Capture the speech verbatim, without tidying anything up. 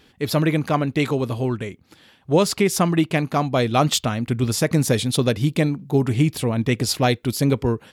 if somebody can come and take over the whole day. Worst case, somebody can come by lunchtime to do the second session so that he can go to Heathrow and take his flight to Singapore